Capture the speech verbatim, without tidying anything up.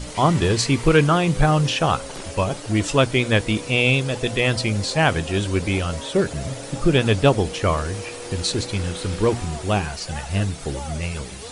On this he put a nine-pound shot, but reflecting that the aim at the dancing savages would be uncertain, he put in a double charge, consisting of some broken glass and a handful of nails.